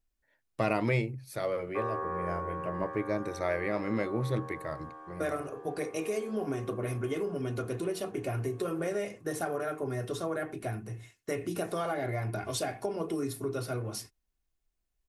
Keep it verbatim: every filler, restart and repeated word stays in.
Para mí, sabe bien la comida. Mientras más picante, sabe bien. A mí me gusta el picante. Pero Mira. no, porque es que hay un momento, por ejemplo, llega un momento que tú le echas picante y tú en vez de, de saborear la comida, tú saboreas picante, te pica toda la garganta. O sea, ¿cómo tú disfrutas algo así?